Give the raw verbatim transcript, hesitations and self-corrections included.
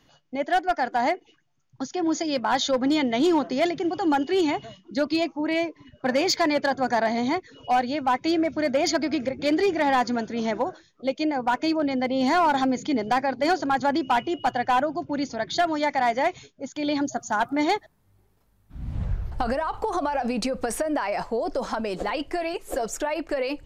नेतृत्व करता है उसके मुंह से ये बात शोभनीय नहीं होती है, लेकिन वो तो मंत्री हैं जो कि एक पूरे प्रदेश का नेतृत्व कर रहे हैं और ये वाकई में पूरे देश का, क्योंकि केंद्रीय गृह राज्य मंत्री हैं वो, लेकिन वाकई वो निंदनीय है और हम इसकी निंदा करते हैं। और समाजवादी पार्टी पत्रकारों को पूरी सुरक्षा मुहैया कराई जाए, इसके लिए हम सब साथ में हैं। अगर आपको हमारा वीडियो पसंद आया हो तो हमें लाइक करें, सब्सक्राइब करें